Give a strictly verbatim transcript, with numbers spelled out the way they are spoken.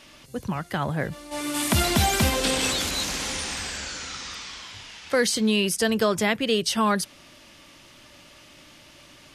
with Mark Gallagher. First news, Donegal deputy charged